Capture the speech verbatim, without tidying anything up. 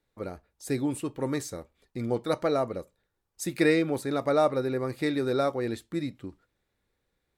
según su promesa. En otras palabras, si creemos en la palabra del Evangelio del agua y el Espíritu,